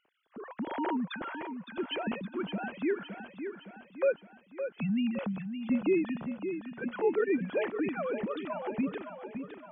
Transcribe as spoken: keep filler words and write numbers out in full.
long time to the giant which I hear, hear, hear, in the end, he gave it, he gave it, and told her exactly how it was all to be done.